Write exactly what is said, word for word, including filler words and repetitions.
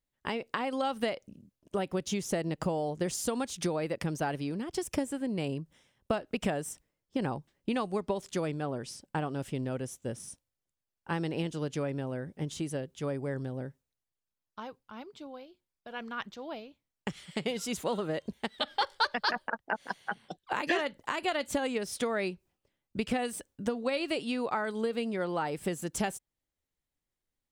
I, I love that, like what you said, Nicole, there's so much joy that comes out of you, not just because of the name, but because, you know, you know, we're both Joy Millers. I don't know if you noticed this. I'm an Angela Joy Miller, and she's a Joy Ware Miller. I, I'm Joy, but I'm not Joy. She's full of it. I gotta, I gotta tell you a story, because the way that you are living your life is the test.